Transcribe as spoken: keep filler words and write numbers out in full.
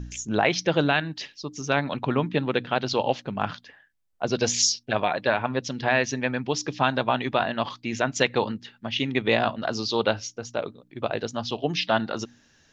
das leichtere Land sozusagen und Kolumbien wurde gerade so aufgemacht. Also das, da war, da haben wir zum Teil, sind wir mit dem Bus gefahren, da waren überall noch die Sandsäcke und Maschinengewehr und also so, dass, dass da überall das noch so rumstand. Also